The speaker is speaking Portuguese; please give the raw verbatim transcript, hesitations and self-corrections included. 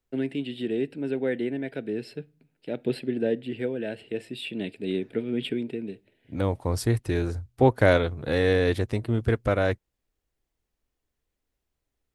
Eu não entendi direito, mas eu guardei na minha cabeça que é a possibilidade de reolhar, reassistir, né? Que daí provavelmente eu ia entender. Não, com certeza. Pô, cara, é, já tem que me preparar